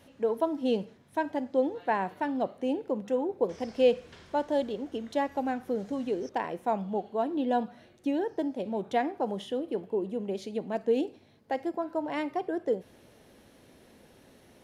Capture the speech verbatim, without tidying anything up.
Đỗ Văn Hiền, Phan Thanh Tuấn và Phan Ngọc Tiến cùng trú quận Thanh Khê. Vào thời điểm kiểm tra, công an phường thu giữ tại phòng một gói ni lông chứa tinh thể màu trắng và một số dụng cụ dùng để sử dụng ma túy. Tại cơ quan công an, các đối tượng